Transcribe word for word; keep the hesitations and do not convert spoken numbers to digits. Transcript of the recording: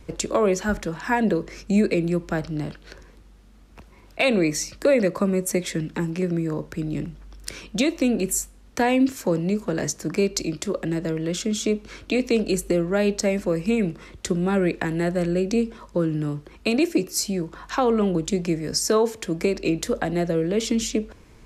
that you always have to handle, you and your partner. Anyways, go in the comment section and give me your opinion. Do you think it's time for Nicholas to get into another relationship? Do you think it's the right time for him to marry another lady or no? And if it's you, how long would you give yourself to get into another relationship?